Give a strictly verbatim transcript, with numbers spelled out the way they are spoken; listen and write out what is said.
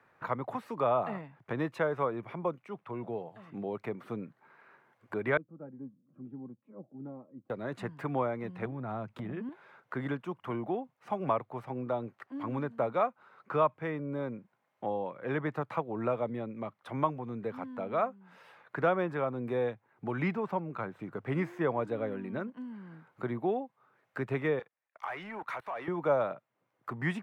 가면 코스가 네. 베네치아에서 한번 쭉 돌고 네. 뭐 이렇게 무슨 그 리알토 다리를 중심으로 쭉 운하 있잖아요. 제트 음. 모양의 음. 대운하 길. 음. 그 길을 쭉 돌고 성 마르코 성당 방문했다가 음. 그 앞에 있는 어, 엘리베이터 타고 올라가면 막 전망 보는 데 갔다가 음. 그 다음에 이제 가는 게 뭐 리도 섬 갈 수 있고 베니스 영화제가 열리는 음. 그리고 그 되게 아이유 가수 아이유가 그 뮤직